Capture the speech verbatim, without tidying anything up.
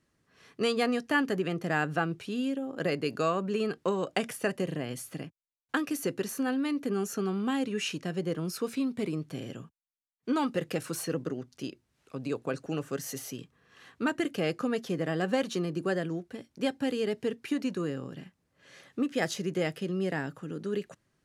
Negli anni Ottanta diventerà vampiro, re dei goblin o extraterrestre, anche se personalmente non sono mai riuscita a vedere un suo film per intero. Non perché fossero brutti, oddio, qualcuno forse sì, ma perché è come chiedere alla Vergine di Guadalupe di apparire per più di due ore. Mi piace l'idea che il miracolo duri